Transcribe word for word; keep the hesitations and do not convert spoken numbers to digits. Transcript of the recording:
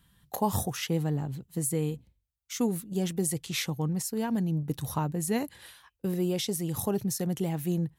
כוח חושב עליו, וזה, שוב, יש בזה כישרון מסוים, אני בטוחה בזה, ויש איזו יכולת מסוימת להבין